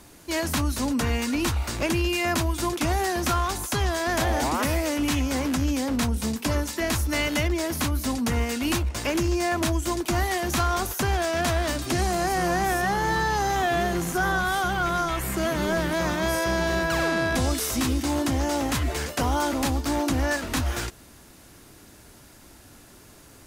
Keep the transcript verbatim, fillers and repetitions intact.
Jesus umeni, enie muzum kezase, eli enie muzum kez desnelem Jesus umeli, enie muzum kezase, kezase. Hoy sirume, tarodum